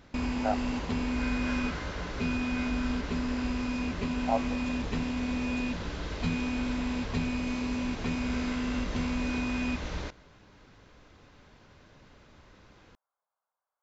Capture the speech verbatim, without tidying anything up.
Ja. Okay.